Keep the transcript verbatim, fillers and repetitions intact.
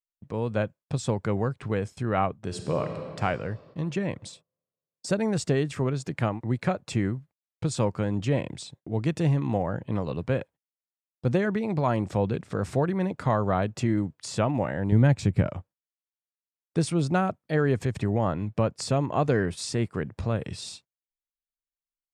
people that Pasulka worked with throughout this book, Tyler and James. Setting the stage for what is to come, we cut to Pasulka and James. We'll get to him more in a little bit. But they are being blindfolded for a forty-minute car ride to somewhere, New Mexico. This was not Area fifty-one, but some other sacred place.